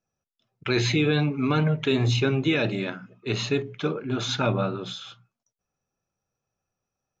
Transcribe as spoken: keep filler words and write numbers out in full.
Reciben manutención diaria, excepto los sábados.